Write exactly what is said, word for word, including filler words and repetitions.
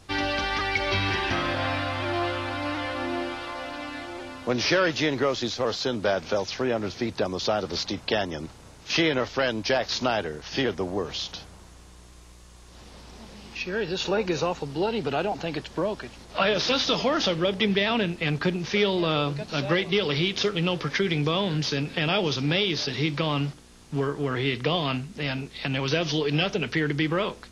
When Sherry Jean Grossi's horse Sinbad fell three hundred feet down the side of a steep canyon, she and her friend Jack Snyder feared the worst. Sherry, this leg is awful bloody, but I don't think it's broken. I assessed the horse. I rubbed him down and, and couldn't feel uh, a great deal of heat, certainly no protruding bones, and, and I was amazed that he'd gone where, where he had gone, and, and there was absolutely nothing that appeared to be broke.